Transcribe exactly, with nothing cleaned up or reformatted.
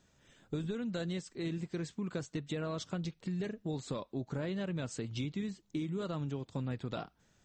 Өздөрүн Донецк элдик республикасы деп жаралашкан жиктилер болсо, Украина армиясы жети жүз элүү адамын жоготконун айтууда.